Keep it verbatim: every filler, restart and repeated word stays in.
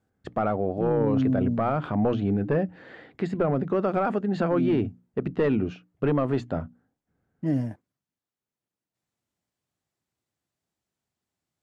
παραγωγός mm. κτλ. Χαμός γίνεται. Και στην πραγματικότητα γράφω την εισαγωγή. Mm. Επιτέλους. Πρίμα βίστα. Yeah.